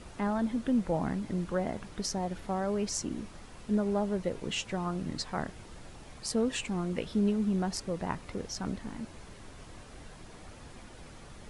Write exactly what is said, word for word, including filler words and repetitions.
Alan had been born and bred beside a faraway sea, and the love of it was strong in his heart, so strong that he knew he must go back to it sometime.